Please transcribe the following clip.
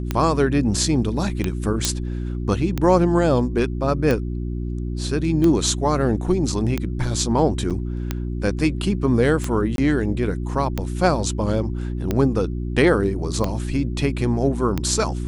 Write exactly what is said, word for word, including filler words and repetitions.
Father didn't seem to like it at first, but he brought him round bit by bit. Said he knew a squatter in Queensland he could pass him on to, that they'd keep him there for a year and get a crop of fowls by him, and when the dairy was off he'd take him over himself.